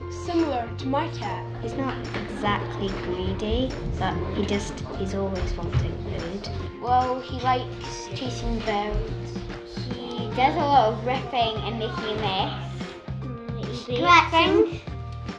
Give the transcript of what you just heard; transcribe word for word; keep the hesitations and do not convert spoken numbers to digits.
Similar to my cat. He's not exactly greedy, but he just, he's always wanting food. Well, he likes chasing birds. He does a lot of ripping and making a mess. Mm, scratching.